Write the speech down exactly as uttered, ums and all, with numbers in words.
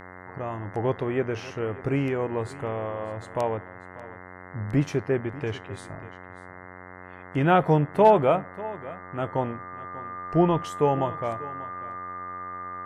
hranu, pogotovo jedeš prije odlaska spavati, bit će tebi teški san. I nakon toga, nakon punog stomaka,